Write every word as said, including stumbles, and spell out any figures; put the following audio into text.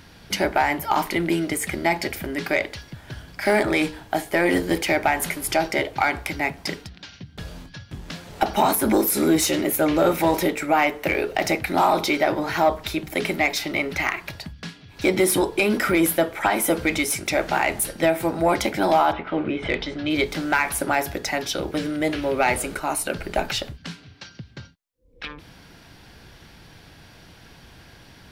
turbines often being disconnected from the grid. Currently, a third of the turbines constructed aren't connected. A possible solution is a low-voltage ride-through, a technology that will help keep the connection intact. Yet this will increase the price of producing turbines, therefore more technological research is needed to maximize potential with minimal rising cost of production.